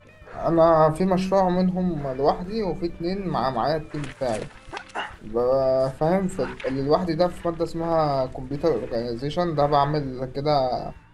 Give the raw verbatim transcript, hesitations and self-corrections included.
انا في مشروع منهم لوحدي، وفي اتنين مع معايا التيم بتاعي. ب- فاهم. في اللي لوحدي ده في مادة اسمها كمبيوتر اورجانيزيشن، ده بعمل كده